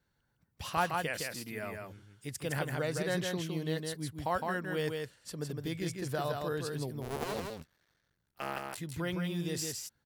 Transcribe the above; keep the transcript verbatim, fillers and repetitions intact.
podcast, podcast studio. studio. It's going to have, have residential, residential units. We've, We've partnered, partnered with some of the, some of the biggest, biggest developers, developers in the world uh, to bring, bring you this